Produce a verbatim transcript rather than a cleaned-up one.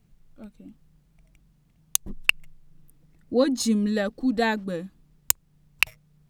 Okay. Wo dzim le Kudagbe.